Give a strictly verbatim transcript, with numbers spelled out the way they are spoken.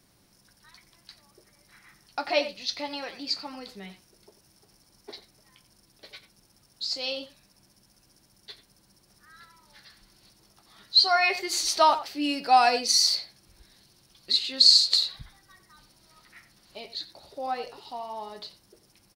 Okay, just can you at least come with me? See? Sorry if this is dark for you guys. It's just, it's quite hard.